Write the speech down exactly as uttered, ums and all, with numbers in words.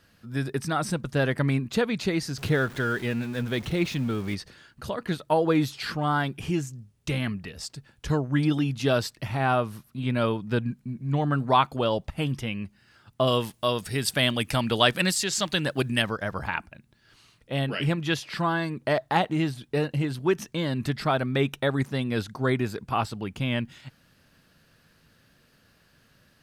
It's not sympathetic. I mean, Chevy Chase's character in, in the vacation movies, Clark is always trying his damnedest to really just have, you know, the Norman Rockwell painting of of his family come to life, and it's just something that would never ever happen. And right. him just trying at, at his at his wit's end to try to make everything as great as it possibly can.